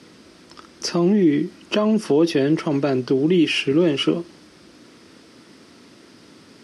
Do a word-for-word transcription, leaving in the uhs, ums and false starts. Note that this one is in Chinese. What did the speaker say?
曾与张佛泉创办独立时论社。